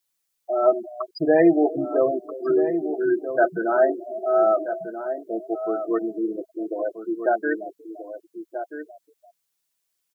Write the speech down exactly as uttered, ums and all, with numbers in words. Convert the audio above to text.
Um, today we'll be going through today we'll be going chapter nine. Um, chapter nine. Thankful for Jordan leading us through the last two chapters.